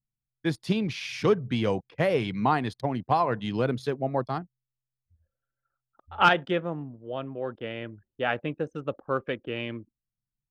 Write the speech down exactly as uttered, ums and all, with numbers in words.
This team should be okay, minus Tony Pollard. Do you let him sit one more time? I'd give him one more game. Yeah, I think this is the perfect game